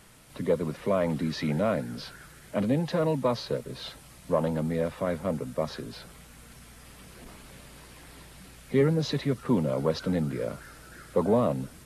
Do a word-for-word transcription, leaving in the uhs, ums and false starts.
together with flying D C nines, and an internal bus service running a mere five hundred buses. Here in the city of Pune, Western India, Bhagwan